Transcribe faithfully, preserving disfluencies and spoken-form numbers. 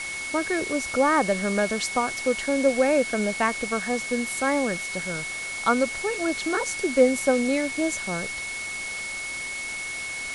Margaret was glad that her mother's thoughts were turned away from the fact of her husband's silence to her on the point which must have been so near his heart.